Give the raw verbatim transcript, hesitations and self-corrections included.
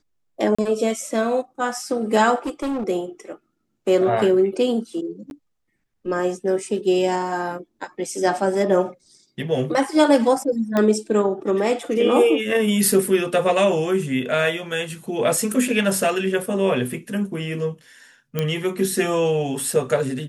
É uma injeção para sugar o que tem dentro, pelo Ah, que eu entendi. Mas não cheguei a, a precisar fazer, não. que bom. Mas você já levou seus exames pro, pro médico de novo? E é isso, eu fui, eu tava lá hoje, aí o médico, assim que eu cheguei na sala, ele já falou, olha, fique tranquilo, no nível que o seu, seu caso de